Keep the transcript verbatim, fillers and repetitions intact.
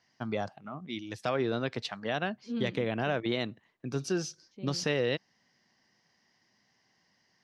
chambeara, ¿no? Y le estaba ayudando a que chambeara mm. y a que ganara bien. Entonces, sí. no sé, ¿eh?